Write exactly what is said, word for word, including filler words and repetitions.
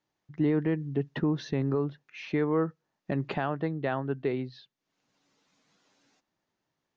Included the two singles "Shiver" and "Counting Down the Days".